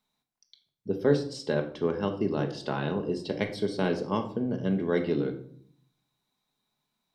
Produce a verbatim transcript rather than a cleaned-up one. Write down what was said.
The first step to a healthy lifestyle is to exercise often and regularly.